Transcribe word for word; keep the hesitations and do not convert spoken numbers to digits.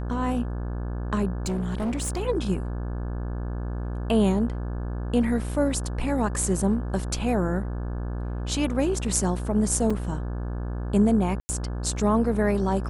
I, I do not understand you. And, in her first paroxysm of terror, she had raised herself from the sofa. In the next, stronger very likely,